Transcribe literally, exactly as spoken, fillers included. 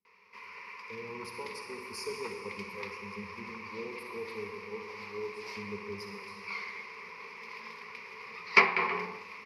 They are responsible for several publications, including Ward's Auto and Ward's In the Business.